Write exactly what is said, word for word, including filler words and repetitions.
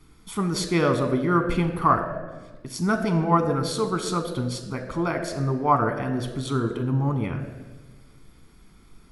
from the scales of a European carp. It's nothing more than a silver substance that collects in the water and is preserved in ammonia.